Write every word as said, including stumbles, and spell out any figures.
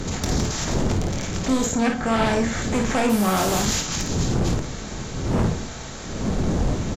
Песня «Кайф» ты поймала.